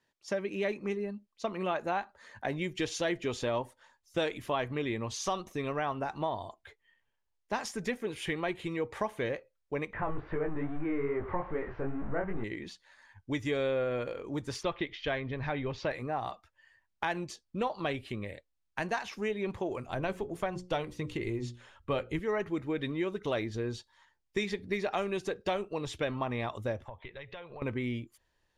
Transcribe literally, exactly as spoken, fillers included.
seventy-eight million, something like that. And you've just saved yourself thirty-five million or something around that mark. That's the difference between making your profit when it comes to end of year profits and revenues with your with the stock exchange and how you're setting up, and not making it. And that's really important. I know football fans don't think it is, but if you're Ed Woodward and you're the Glazers, these are these are owners that don't want to spend money out of their pocket. They don't want to be